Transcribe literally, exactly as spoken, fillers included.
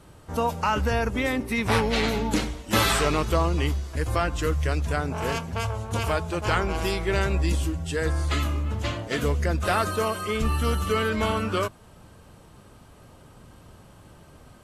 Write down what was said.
Al derby in tv. Io sono Tony e faccio il cantante, ho fatto tanti grandi successi ed ho cantato in tutto il mondo.